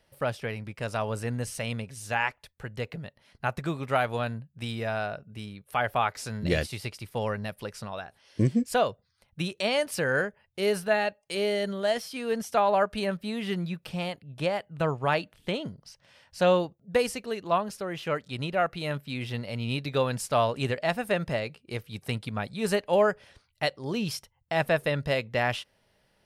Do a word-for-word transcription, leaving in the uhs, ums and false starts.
frustrating because I was in the same exact predicament. Not the Google Drive one, the uh, the Firefox and yeah. H two sixty-four and Netflix and all that. Mm-hmm. So the answer is that unless you install R P M Fusion, you can't get the right things. So basically, long story short, you need R P M Fusion and you need to go install either F F mpeg if you think you might use it, or at least F F mpeg